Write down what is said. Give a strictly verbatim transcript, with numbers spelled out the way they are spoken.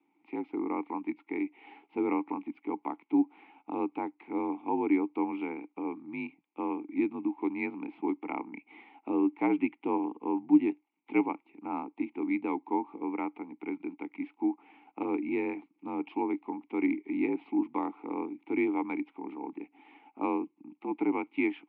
Severoatlantickej, Severoatlantického paktu, tak hovorí o tom, že my jednoducho nie sme svojprávni. Každý, kto bude trvať na týchto výdavkoch vrátane prezidenta Kisku, je človekom, ktorý je v službách, ktorý je v americkom žolde. To treba tiež